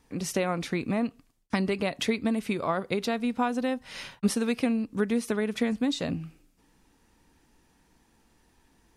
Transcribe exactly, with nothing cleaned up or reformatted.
to stay on treatment and to get treatment if you are H I V positive so that we can reduce the rate of transmission.